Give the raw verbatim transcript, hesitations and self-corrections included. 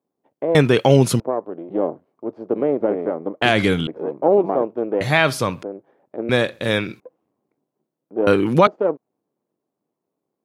and they own some property. Yeah, which is the main thing. De äger liksom. They own something, they have something, and that and uh, what the